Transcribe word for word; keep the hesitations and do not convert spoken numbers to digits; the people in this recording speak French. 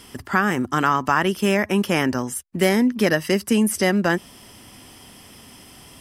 with Prime on all body care and candles. Then get a fifteen stem bunch.